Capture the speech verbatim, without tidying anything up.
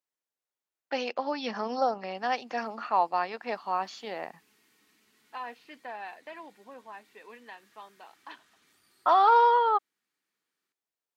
北欧也很冷诶，那应该很好吧？又可以滑雪。啊，是的，但是我不会滑雪，我是南方的。哦。